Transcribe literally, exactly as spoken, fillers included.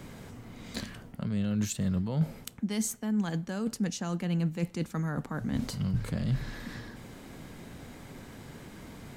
I mean, understandable. This then led, though, to Michelle getting evicted from her apartment. Okay.